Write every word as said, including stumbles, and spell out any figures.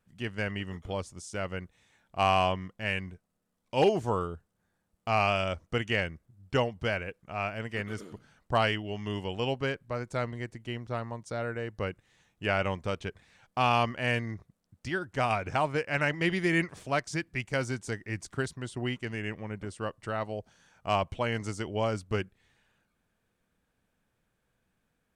give them even plus the seven. Um, and over, uh, but again, don't bet it. Uh, and again, this probably will move a little bit by the time we get to game time on Saturday, but yeah, I don't touch it. Um, and dear God, how they, and I, maybe they didn't flex it because it's a, it's Christmas week and they didn't want to disrupt travel, uh, plans as it was, but